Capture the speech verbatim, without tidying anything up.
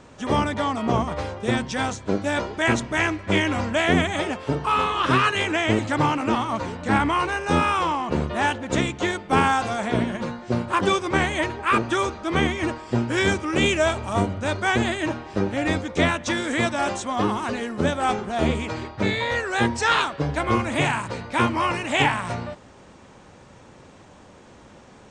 You wanna go no more? They're just the best band in the land. Oh, honey lady, come on along, come on along. Let me take you by the hand. Abdul the man, Abdul the man is the leader of the band. And if you catch you hear that Swanee River played in Wrexham, come on in here, come on in here.